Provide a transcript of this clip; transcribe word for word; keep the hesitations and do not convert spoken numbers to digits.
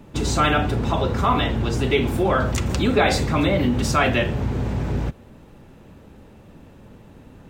to sign up to public comment was the day before. You guys could come in and decide that